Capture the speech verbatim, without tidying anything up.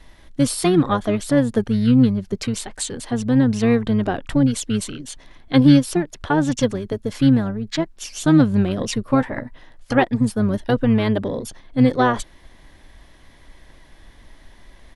This same author says that the union of the two sexes has been observed in about twenty species, and he asserts positively that the female rejects some of the males who court her, threatens them with open mandibles, and at last